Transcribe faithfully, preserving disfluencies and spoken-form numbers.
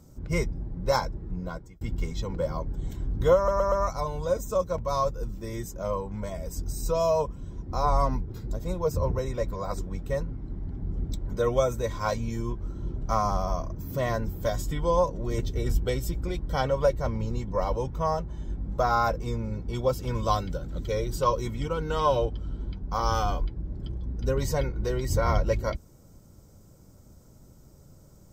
hit that notification bell. Girl, um, let's talk about this uh, mess. So um, I think it was already like last weekend. There was the Hayu uh, Fan Festival, which is basically kind of like a mini BravoCon, but in it was in London. Okay, so if you don't know, uh, there is an there is a like a